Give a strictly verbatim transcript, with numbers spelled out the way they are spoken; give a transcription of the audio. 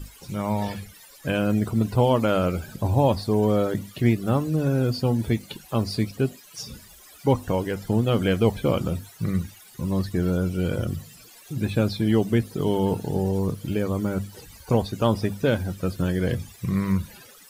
Ja, en kommentar där. Jaha, så kvinnan som fick ansiktet borttaget, hon överlevde också, eller? Mm. Om man skriver, det känns ju jobbigt att, att leva med ett trasigt ansikte efter sån här grej. Mm.